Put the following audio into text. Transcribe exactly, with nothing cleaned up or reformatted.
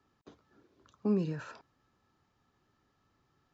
умерев.